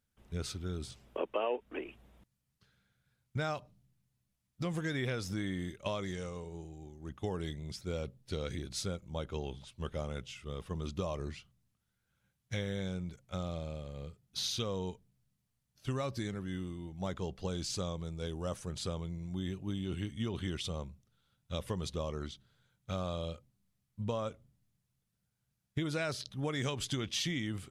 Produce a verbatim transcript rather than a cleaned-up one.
Yes, it is. About me. Now, don't forget he has the audio recordings that uh, he had sent Michael Smerconic uh, from his daughters. And uh, so throughout the interview, Michael plays some and they reference some, and we, we you'll hear some uh, from his daughters. Uh, but he was asked what he hopes to achieve